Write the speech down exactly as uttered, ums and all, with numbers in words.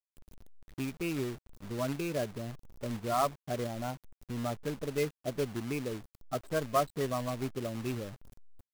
C T U ਗੁਆਂਢੀ ਰਾਜਾਂ ਪੰਜਾਬ, ਹਰਿਆਣਾ, ਹਿਮਾਚਲ ਪ੍ਰਦੇਸ਼ ਅਤੇ ਦਿੱਲੀ ਲਈ ਅਕਸਰ ਬੱਸ ਸੇਵਾਵਾਂ ਵੀ ਚਲਾਉਂਦੀ ਹੈ।